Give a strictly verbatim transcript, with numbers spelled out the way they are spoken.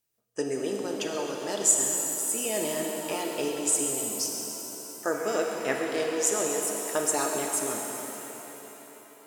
the New England Journal of Medicine, C N N, and A B C News. Her book, Everyday Resilience, comes out next month.